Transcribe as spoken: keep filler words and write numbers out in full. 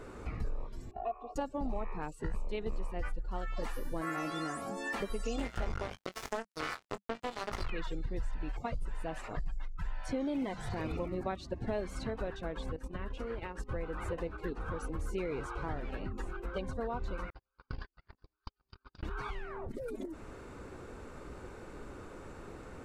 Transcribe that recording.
After several more passes, David decides to call it quits at one ninety-nine. With a gain of ten points, the application proves to be quite successful. Tune in next time when we watch the pros turbocharge this naturally aspirated Civic Coupe for some serious power gains. Thanks for watching.